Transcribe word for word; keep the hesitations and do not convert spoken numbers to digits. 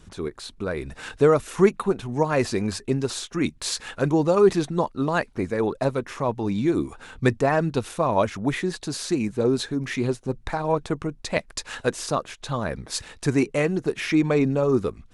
to explain. There are frequent risings in the streets, and although it is not likely they will ever trouble you, Madame Defarge wishes to see those whom she has the power to protect at such times, to the end that she may know them,